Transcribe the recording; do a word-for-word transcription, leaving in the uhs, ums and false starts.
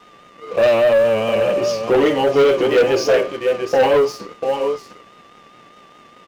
Uh, it's going over to the other side, to the other side. Pause, pause.